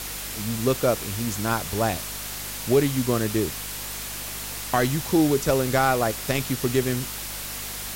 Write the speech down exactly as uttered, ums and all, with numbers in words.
and you look up and he's not black, what are you going to do? Are you cool with telling God, like, thank you for giving